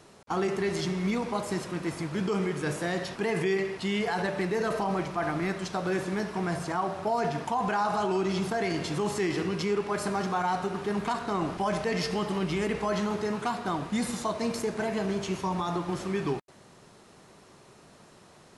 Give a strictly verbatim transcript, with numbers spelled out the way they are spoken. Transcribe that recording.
A Lei treze de mil quatrocentos e cinquenta e cinco de dois mil e dezessete prevê que, a depender da forma de pagamento, o estabelecimento comercial pode cobrar valores diferentes, ou seja, no dinheiro pode ser mais barato do que no cartão, pode ter desconto no dinheiro e pode não ter no cartão. Isso só tem que ser previamente informado ao consumidor.